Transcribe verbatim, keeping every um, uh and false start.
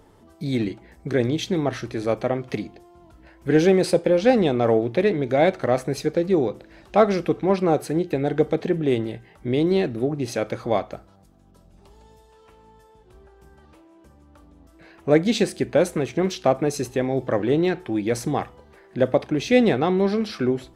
или граничным маршрутизатором трид. В режиме сопряжения на роутере мигает красный светодиод. Также тут можно оценить энергопотребление менее двух десятых ватта. Логический тест начнем с штатной системы управления Tuya Smart. Для подключения нам нужен шлюз,